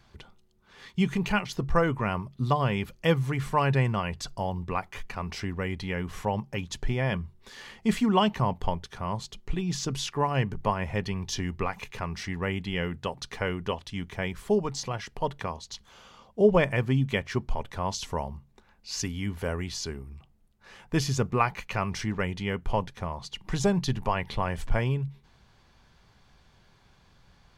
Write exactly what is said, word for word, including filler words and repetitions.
You can catch the programme live every Friday night on Black Country Radio from eight p m. If you like our podcast, please subscribe by heading to blackcountryradio.co.uk forward slash podcasts or wherever you get your podcasts from. See you very soon. This is a Black Country Radio podcast presented by Clive Payne